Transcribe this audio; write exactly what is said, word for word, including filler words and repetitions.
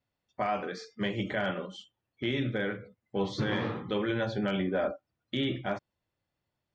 padres mexicanos, Gilbert posee doble nacionalidad y